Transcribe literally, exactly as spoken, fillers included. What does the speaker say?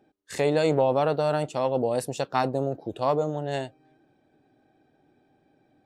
خیلی باور دارن که آقا باعث میشه قدمون کوتاه بمونه،